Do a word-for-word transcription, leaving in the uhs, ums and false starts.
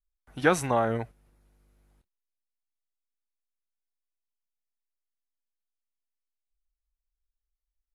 Я знаю.